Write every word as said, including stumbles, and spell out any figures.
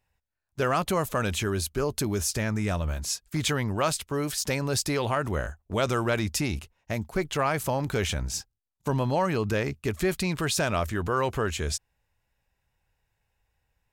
Their outdoor furniture is built to withstand the elements, featuring rust-proof stainless steel hardware, weather-ready teak, and quick-dry foam cushions. For Memorial Day, get fifteen percent off your Burrow purchase